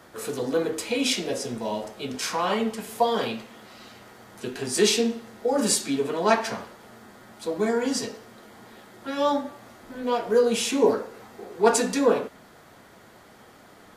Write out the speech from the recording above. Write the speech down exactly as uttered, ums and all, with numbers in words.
for the limitation that's involved in trying to find the position or the speed of an electron. So where is it? Well, I'm not really sure. What's it doing?